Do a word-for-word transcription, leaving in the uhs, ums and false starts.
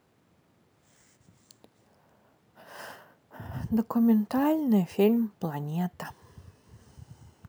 документальный фильм планета